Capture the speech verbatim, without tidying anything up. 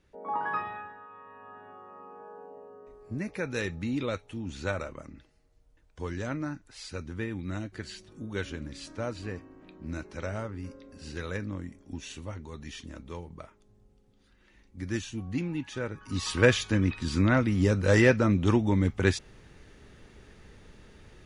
Nekada je bila tu zaravan, poljana sa dve unakrst ugažene staze na travi zelenoj u sva godišnja doba, gde su dimničar i sveštenik znali da jedan drugome pres...